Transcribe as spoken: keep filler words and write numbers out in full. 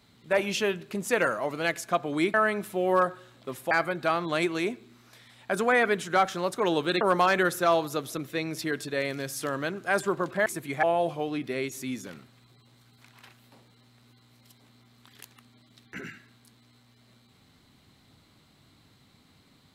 that you should consider over the next couple weeks, preparing for the fall, haven't done lately. As a way of introduction, let's go to Leviticus. Remind ourselves of some things here today in this sermon as we're preparing if you have all holy day season.